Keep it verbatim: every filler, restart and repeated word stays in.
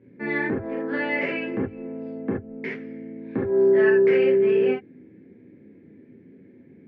Stuck with the